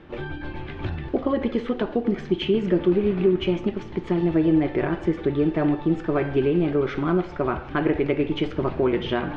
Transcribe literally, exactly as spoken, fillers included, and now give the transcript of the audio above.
Около пятисот окопных свечей изготовили для участников специальной военной операции студенты Амутинского отделения Галышмановского агропедагогического колледжа.